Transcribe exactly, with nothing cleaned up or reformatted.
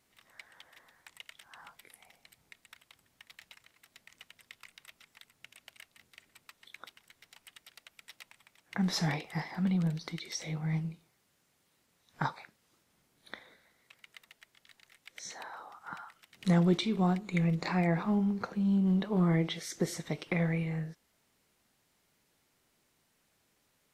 Okay. I'm sorry, how many rooms did you say were in? Okay. So, um, now would you want your entire home cleaned or just specific areas?